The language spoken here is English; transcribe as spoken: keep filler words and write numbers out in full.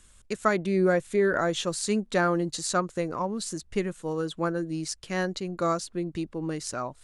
If I do, I fear I shall sink down into something almost as pitiful as one of these canting, gossiping people myself.